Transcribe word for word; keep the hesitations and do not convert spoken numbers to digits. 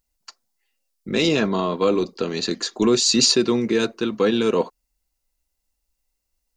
Meie maa vallutamiseks kulus sissetungijatel palju rohkem.